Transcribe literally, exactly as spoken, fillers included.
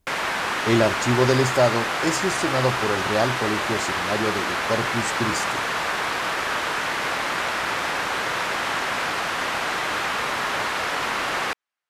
El Archivo del Estado es gestionado por el Real Colegio Seminario de Corpus Christi.